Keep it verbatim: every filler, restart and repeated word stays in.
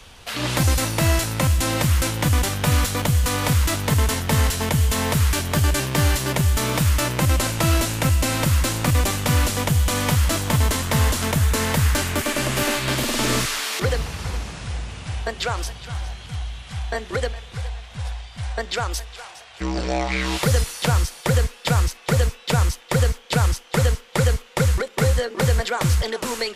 And drums and rhythm and drums rhythm drums rhythm drums rhythm drums rhythm drums rhythm rhythm rhythm rhythm rhythm and drums and the booming